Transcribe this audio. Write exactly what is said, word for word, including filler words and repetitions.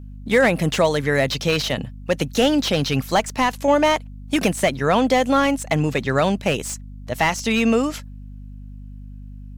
You're in control of your education. With the game-changing FlexPath format, you can set your own deadlines and move at your own pace. The faster you move,